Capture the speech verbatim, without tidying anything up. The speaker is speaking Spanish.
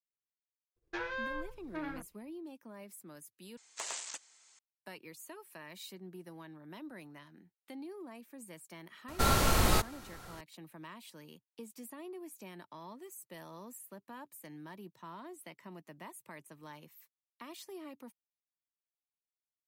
The living room is where you make life's most beautiful. But your sofa shouldn't be the one remembering them. The new life-resistant, high-quality furniture collection from Ashley is designed to withstand all the spills, slip-ups, and muddy paws that come with the best parts of life. Ashley High Performance